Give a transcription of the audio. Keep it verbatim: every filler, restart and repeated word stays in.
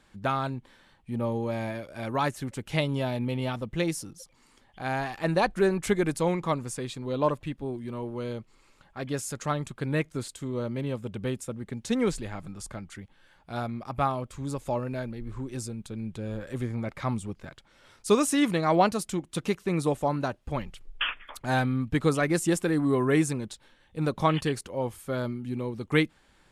done, you know, uh, uh, right through to Kenya and many other places. Uh, and that then triggered its own conversation where a lot of people, you know, were, I guess, uh, trying to connect this to uh, many of the debates that we continuously have in this country um, about who's a foreigner and maybe who isn't, and uh, everything that comes with that. So this evening, I want us to, to kick things off on that point, um, because I guess yesterday we were raising it in the context of, um, you know, the great